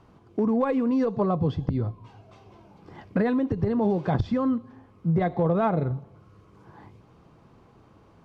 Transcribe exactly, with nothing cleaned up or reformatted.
Uruguay unido por la positiva. Realmente tenemos vocación de acordar